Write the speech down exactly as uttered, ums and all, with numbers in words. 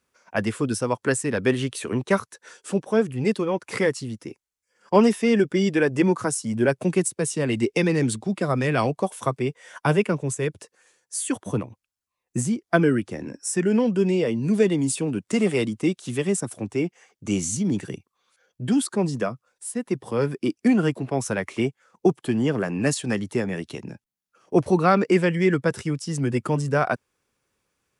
À défaut de savoir placer la Belgique sur une carte, font preuve d'une étonnante créativité. En effet, le pays de la démocratie, de la conquête spatiale et des M and M's goût caramel a encore frappé avec un concept surprenant. The American, c'est le nom donné à une nouvelle émission de télé-réalité qui verrait s'affronter des immigrés. douze candidats, sept épreuves et une récompense à la clé, obtenir la nationalité américaine. Au programme, évaluer le patriotisme des candidats à